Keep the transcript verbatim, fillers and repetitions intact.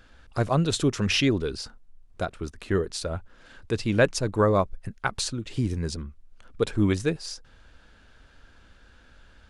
I've understood from Shielders, that was the curate, sir, that he lets her grow up in absolute heathenism. But who is this?